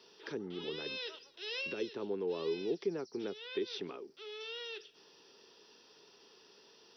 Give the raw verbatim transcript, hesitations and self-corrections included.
感にもなり、抱いた者は動けなくなってしまう。